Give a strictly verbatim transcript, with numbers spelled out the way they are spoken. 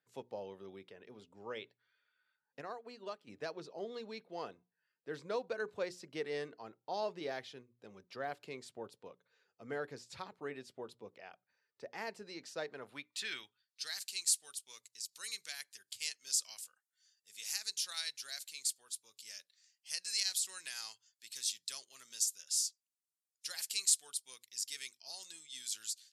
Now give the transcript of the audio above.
football over the weekend. It was great. And aren't we lucky? That was only week one. There's no better place to get in on all of the action than with DraftKings Sportsbook, America's top-rated sportsbook app. To add to the excitement of week two, DraftKings Sportsbook is bringing back their can't-miss offer. If you haven't tried DraftKings Sportsbook yet, head to the App Store now because you don't want to miss this. DraftKings Sportsbook is giving all new users